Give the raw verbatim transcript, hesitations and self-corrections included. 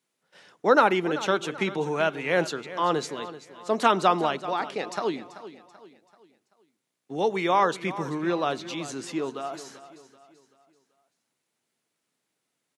We're not even a church of people who have the answers, honestly. Sometimes I'm like, well, I can't tell you. What we are is people who realize Jesus healed us.